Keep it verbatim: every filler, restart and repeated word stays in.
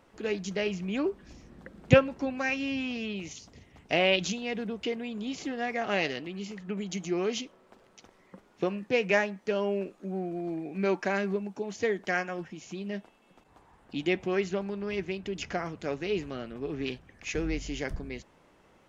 aí de dez mil. Tamo com mais é, dinheiro do que no início, né, galera? No início do vídeo de hoje. Vamos pegar, então, o, o meu carro e vamos consertar na oficina. E depois vamos no evento de carro, talvez, mano. Vou ver. Deixa eu ver se já começou.